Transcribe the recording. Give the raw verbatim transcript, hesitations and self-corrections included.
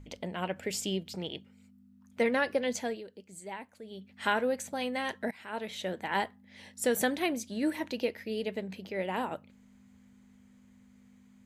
and not a perceived need. They're not going to tell you exactly how to explain that or how to show that. So sometimes you have to get creative and figure it out.